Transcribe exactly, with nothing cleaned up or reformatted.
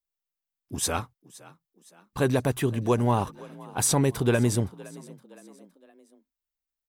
Où ça? Près de la pâture du Bois Noir, à cent mètres de la maison.